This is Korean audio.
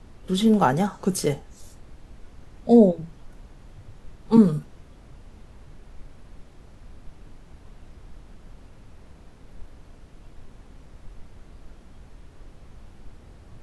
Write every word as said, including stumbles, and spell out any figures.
누시는 거 아니야? 그치? 어, 응.